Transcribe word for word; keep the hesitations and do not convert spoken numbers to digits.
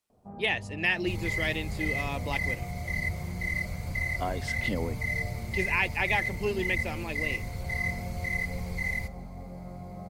Yes, and that leads us right into uh, Black Widow. Nice, can't wait. Because I, I got completely mixed up. I'm like, wait.